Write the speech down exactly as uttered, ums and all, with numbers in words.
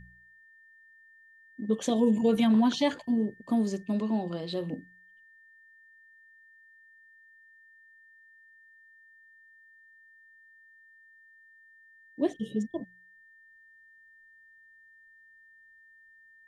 Donc ça vous revient moins cher quand vous, quand vous êtes nombreux en vrai, j'avoue. Ouais, c'est faisable.